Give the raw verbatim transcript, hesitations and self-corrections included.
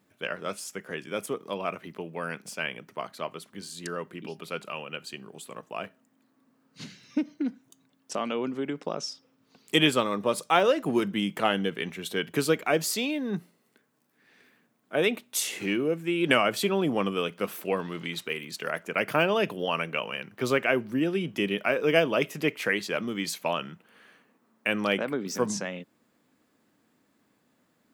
there. That's the crazy. That's what a lot of people weren't saying at the box office because zero people besides Owen have seen Rules Don't Fly. It's on Owen Voodoo Plus. It is on Owen Plus. I like would be kind of interested because like I've seen, I think two of the no, I've seen only one of the like the four movies Beatty's directed. I kind of like want to go in because like I really didn't. I like I liked Dick Tracy. That movie's fun, and like that movie's from, insane.